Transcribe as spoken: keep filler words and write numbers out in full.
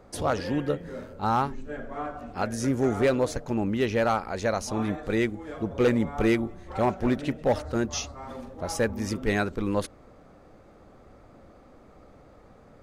Isso ajuda a, a desenvolver a nossa economia, gerar a geração de emprego, do pleno emprego, que é uma política importante, está sendo desempenhada pelo nosso